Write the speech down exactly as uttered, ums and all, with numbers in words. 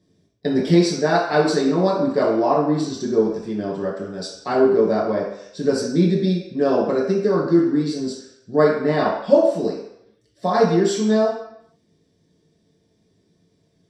In the case of that, I would say, you know what? We've got a lot of reasons to go with the female director in this. I would go that way. So does it need to be? No, but I think there are good reasons right now. Hopefully, five years from now,